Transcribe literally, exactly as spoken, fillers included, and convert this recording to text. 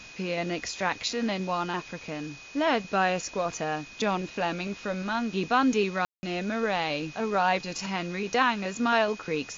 extraction in one African, led by a squatter, John Fleming from Mungi Bundi Run near Murray, arrived at Henry Danger's Mile Creek